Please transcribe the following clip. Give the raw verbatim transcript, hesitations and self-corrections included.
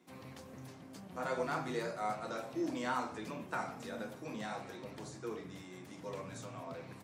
paragonabile a, ad alcuni altri, non tanti, ad alcuni altri compositori di, di colonne sonore.